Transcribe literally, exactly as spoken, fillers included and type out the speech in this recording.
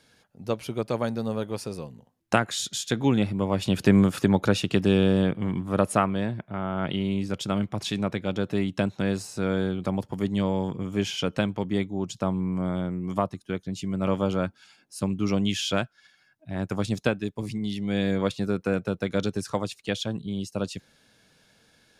do przygotowań do nowego sezonu. Tak, szczególnie chyba właśnie w tym, w tym okresie, kiedy wracamy i zaczynamy patrzeć na te gadżety i tętno jest tam odpowiednio wyższe, tempo biegu, czy tam waty, które kręcimy na rowerze są dużo niższe, to właśnie wtedy powinniśmy właśnie te, te, te gadżety schować w kieszeń i starać się